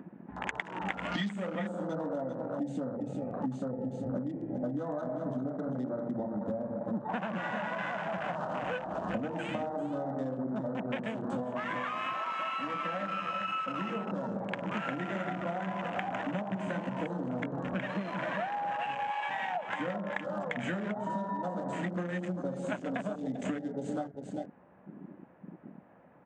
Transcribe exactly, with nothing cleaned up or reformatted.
Yes sir, right in the middle there. Yes sir, yes sir, yes sir, yes sir. Are you, are you alright? Because you're looking at me like you want me dead. A little smile and now again with my lips. Are you okay? Are we okay? Are we going to be fine? I'm not percent cold, remember? Sure? Sure you have something, nothing super agent that's just going to suddenly trigger this neck, this neck?